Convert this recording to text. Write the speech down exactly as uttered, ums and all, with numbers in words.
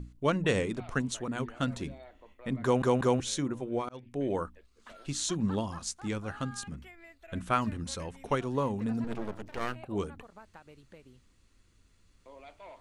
One day the prince went out hunting, and go go go pursuit of a wild boar. He soon lost the other huntsmen, and found himself quite alone in the middle of a dark wood.